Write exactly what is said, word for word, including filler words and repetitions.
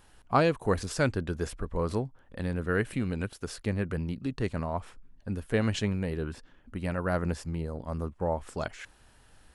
I of course assented to this proposal, and in a very few minutes the skin had been neatly taken off, and the famishing natives began a ravenous meal on the raw flesh.